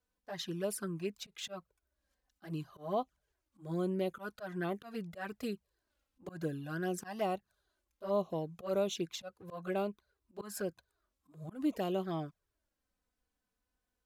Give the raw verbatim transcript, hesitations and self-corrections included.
आशिल्लो संगीत शिक्षक, आनी हो मनमेकळो तरणाटो विद्यार्थी बदल्लो ना जाल्यार तो हो बरो शिक्षक वगडावन बसत म्हूण भितालों हांव.